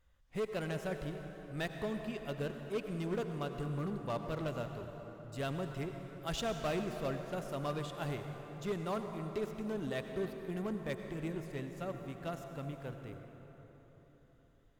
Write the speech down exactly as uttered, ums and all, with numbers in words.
हे करण्यासाठी मॅककॉन्की अगर एक निवडक माध्यम म्हणून वापरला जातो, ज्यामध्ये अशा बाईल सॉल्टचा समावेश आहे जे नॉन इंटेस्टिनल लॅक्टोज किण्वन बॅक्टेरियल सेलचा विकास कमी करते.